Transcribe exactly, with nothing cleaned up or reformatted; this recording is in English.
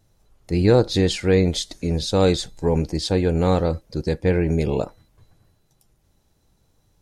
The yachts ranged in size from the Sayonara to the Perimilla.